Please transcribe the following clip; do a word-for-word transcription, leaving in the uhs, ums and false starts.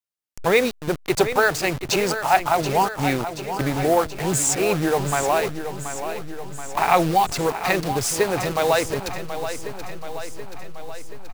Or maybe the, it's a prayer of saying, Jesus, I, I want you to be Lord and Savior of my life. I want to repent of the sin that's in my life.